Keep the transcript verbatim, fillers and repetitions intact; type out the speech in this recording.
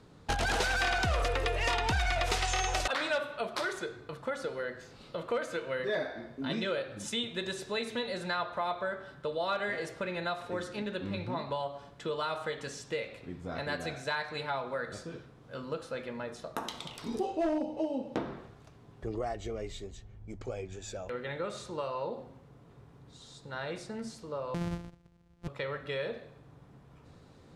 I mean, of, of course it, of course it works. Of course it works. Yeah. I knew it. See, the displacement is now proper. The water is putting enough force into the ping pong ball to allow for it to stick. Exactly. And that's that. exactly how it works. It. it looks like it might stop. Oh, oh, oh. Congratulations, you played yourself. We're gonna go slow. Nice and slow. Okay, we're good.